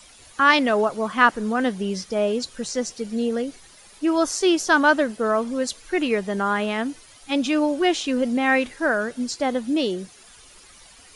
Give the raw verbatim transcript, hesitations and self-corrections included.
"I know what will happen one of these days," persisted Neelie. "You will see some other girl who is prettier than I am, and you will wish you had married her instead of me."